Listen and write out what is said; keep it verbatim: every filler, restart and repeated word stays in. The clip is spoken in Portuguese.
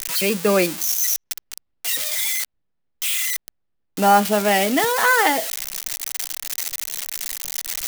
Tirei dois. Nossa, velho. Não, ah...